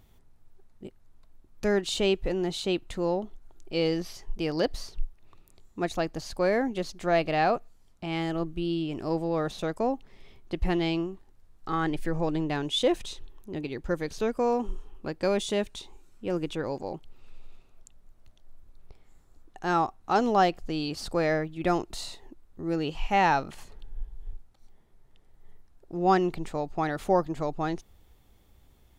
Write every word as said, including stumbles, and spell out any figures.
The third shape in the shape tool is the ellipse. Much like the square, just drag it out and it'll be an oval or a circle depending on if you're holding down shift. You'll get your perfect circle. Let go of shift, you'll get your oval. Now, unlike the square, you don't really have one control point or four control points.